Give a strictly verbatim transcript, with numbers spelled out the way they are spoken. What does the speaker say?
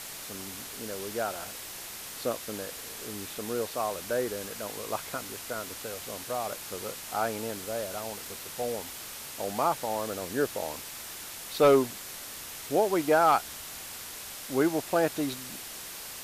some, you know, we got a something that some real solid data, and it don't look like I'm just trying to sell some product, because I ain't into that. I want it to perform on my farm and on your farm. So what we got, we will plant these